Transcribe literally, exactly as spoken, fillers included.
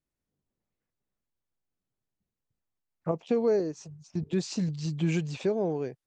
Après, ouais, c'est c'est deux styles di- de jeux différents en vrai.